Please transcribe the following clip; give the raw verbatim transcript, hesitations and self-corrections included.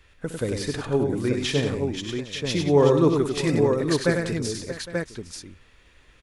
Her face had wholly changed. She wore a look of timid expectancy.